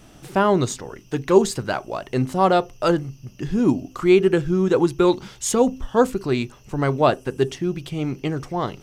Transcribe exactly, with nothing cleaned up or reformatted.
found the story, the ghost of that what, and thought up a who, created a who that was built so perfectly for my what that the two became intertwined.